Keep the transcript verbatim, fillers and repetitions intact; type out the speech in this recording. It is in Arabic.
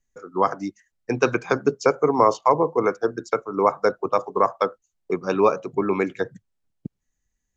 لوحدي. أنت بتحب تسافر مع أصحابك ولا تحب تسافر لوحدك وتاخد راحتك ويبقى الوقت كله ملكك؟